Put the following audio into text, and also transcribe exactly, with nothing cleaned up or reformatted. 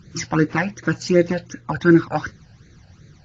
munisipaliteit wat sedert twintig agt